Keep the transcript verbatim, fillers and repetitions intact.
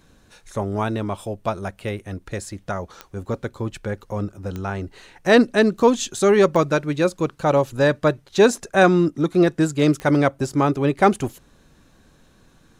Hlongwane Magopa Lakay and Percy Tau. We've got the coach back on the line. And and coach, sorry about that, we just got cut off there, but just um looking at these games coming up this month, when it comes to